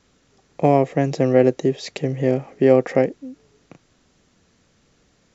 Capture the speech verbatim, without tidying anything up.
all our friends and relatives came here we all tried